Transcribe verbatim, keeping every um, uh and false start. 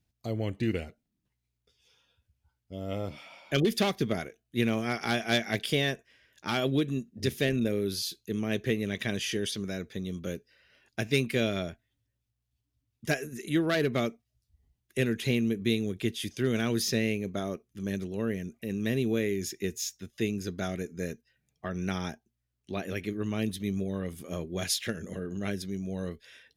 I won't do that. Uh, and we've talked about it. You know, I, I, I can't, I wouldn't defend those. In my opinion, I kind of share some of that opinion, but I think uh, that you're right about entertainment being what gets you through. And I was saying about The Mandalorian, in many ways, it's the things about it that are not like, like it reminds me more of a Western, or it reminds me more of